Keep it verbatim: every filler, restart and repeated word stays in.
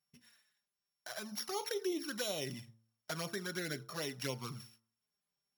and stopping these today. And I think they're doing a great job of